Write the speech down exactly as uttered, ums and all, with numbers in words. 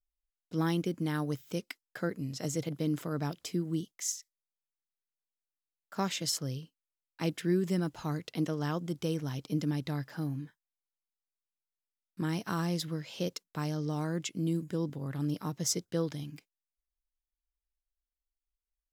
blinded now with thick curtains as it had been for about two weeks. Cautiously, I drew them apart and allowed the daylight into my dark home. My eyes were hit by a large new billboard on the opposite building.